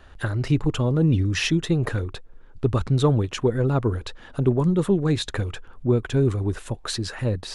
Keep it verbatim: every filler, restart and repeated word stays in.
and he put on a new shooting coat, the buttons on which were elaborate, and a wonderful waistcoat worked over with foxes' heads.